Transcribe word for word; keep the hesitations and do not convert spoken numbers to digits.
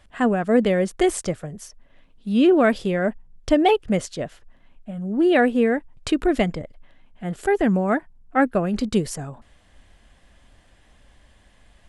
However, there is this difference. You are here to make mischief, and we are here to prevent it, and furthermore, are going to do so.